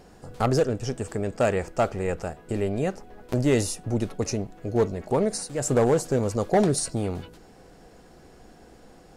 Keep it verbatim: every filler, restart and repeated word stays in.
Обязательно пишите в комментариях, так ли это или нет. Надеюсь, будет очень годный комикс. Я с удовольствием ознакомлюсь с ним.